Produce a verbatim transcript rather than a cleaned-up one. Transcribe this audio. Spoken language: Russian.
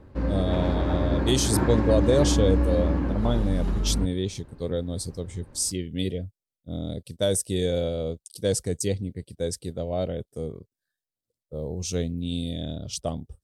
Вещи из Бангладеша — это нормальные, обычные вещи, которые носят вообще все в мире. Китайские, китайская техника, китайские товары — это, это уже не штамп.